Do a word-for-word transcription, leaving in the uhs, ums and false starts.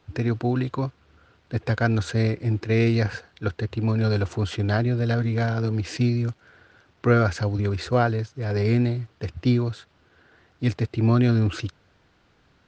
Ministerio Público, destacándose entre ellas los testimonios de los funcionarios de la Brigada de Homicidio, pruebas audiovisuales de A D N, testigos y el testimonio de un